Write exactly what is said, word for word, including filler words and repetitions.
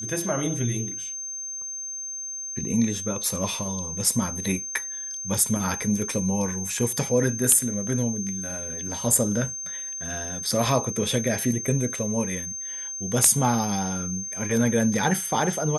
بتسمع مين في الانجليش؟ في الانجليش بقى بصراحة بسمع دريك، بسمع كندريك لامار، وشفت حوار الدس اللي ما بينهم ال- اللي حصل ده. آه، بصراحة كنت بشجع فيه لكندريك لامار يعني. وبسمع آه، اريانا جراندي. عارف عارف انواع